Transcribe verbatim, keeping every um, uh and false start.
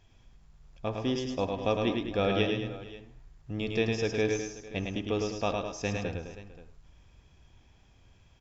Office of Public Guardian, Newton Circus and People's Park Centre.